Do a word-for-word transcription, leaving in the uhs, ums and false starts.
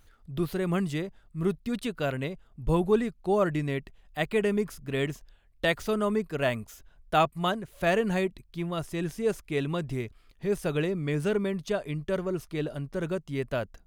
दुसरे म्हणजे मृत्यूची कारणे भौगोलिक coordinate, academics grades, taxonomic ranks, तापमान फॅरेनहाइट किंवा सेल्सिअस स्केलमध्ये हे सगळे मेझरमेन्टच्या इंटरवल स्केल अंतर्गत येतात.